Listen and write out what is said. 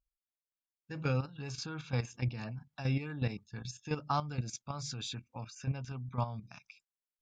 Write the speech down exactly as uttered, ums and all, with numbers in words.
The bill resurfaced again a year later, still under the sponsorship of Senator Brownback.